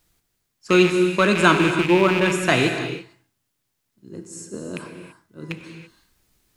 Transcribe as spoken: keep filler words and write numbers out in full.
So if, for example, if you go on the site, let's uh,